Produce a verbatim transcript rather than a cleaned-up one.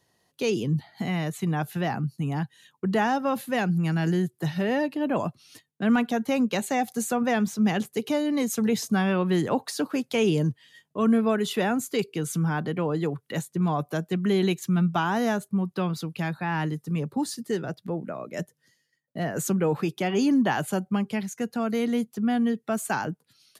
in eh, sina förväntningar. Och där var förväntningarna lite högre då. Men man kan tänka sig, eftersom vem som helst, det kan ju ni som lyssnare och vi också skicka in. Och nu var det tjugoett stycken som hade då gjort estimat, att det blir liksom en bias mot de som kanske är lite mer positiva till bolaget. Eh, som då skickar in där. Så att man kanske ska ta det lite med en nypa salt.